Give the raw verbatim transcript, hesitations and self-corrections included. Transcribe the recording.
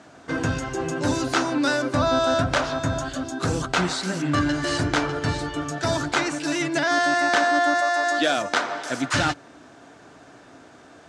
Yo, every time